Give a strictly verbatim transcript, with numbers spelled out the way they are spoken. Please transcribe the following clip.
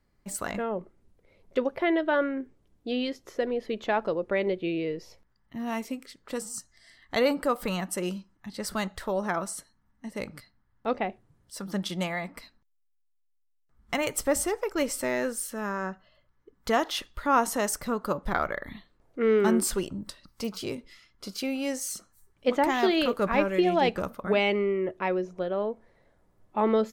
nicely. Oh. What kind of, um, you used semi-sweet chocolate. What brand did you use? Uh, I think just, I didn't go fancy. I just went Toll House, I think. Okay. Something generic. And it specifically says uh, Dutch processed cocoa powder, mm. unsweetened. Did you did you use? It's what actually. Kind of cocoa powder I feel did like you go for? When I was little, almost